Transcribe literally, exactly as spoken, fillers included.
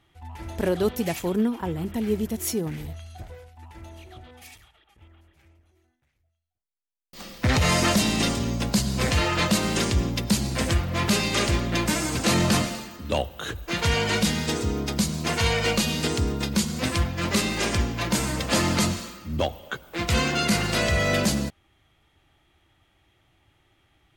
Prodotti da forno a lenta lievitazione. Doc. Doc.